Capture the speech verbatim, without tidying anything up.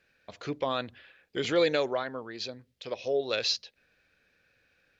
of coupon. There's really no rhyme or reason to the whole list.